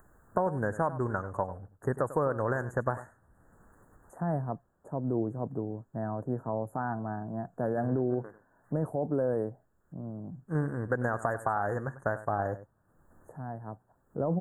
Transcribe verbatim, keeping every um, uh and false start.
ต้นเนี่ยชอบดูหนังของคริสโตเฟอร์โนแลนใช่ปะใช่ครับชอบดูชอบดูแนวที่เขาสร้างมาเงี้ยแต่ยังดูไม่ครบเลยอืมอืมอืมเป็นแนวไซไฟใช่ไหมไซไฟใช่ครับแล้ว